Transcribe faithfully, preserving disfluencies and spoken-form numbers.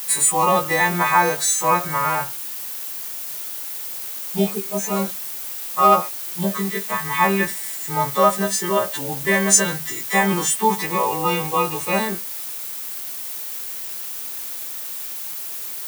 اكسسوارات دي اهم حاجة، اكسسوارات معاه. ممكن مثلا اه ممكن تفتح محل في منطقة في نفس الوقت وتبيع مثلا تعمل ستور تبيع اونلاين برضه، فاهم؟